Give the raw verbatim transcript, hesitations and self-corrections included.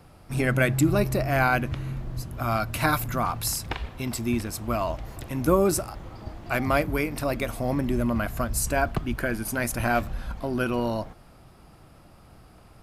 here, but I do like to add uh, calf drops into these as well. And those I might wait until I get home and do them on my front step, because it's nice to have a little